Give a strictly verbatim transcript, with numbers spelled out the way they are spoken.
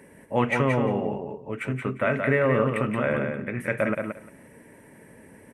Ocho, ocho en total, creo, ocho, nueve. Tendría que sacarla.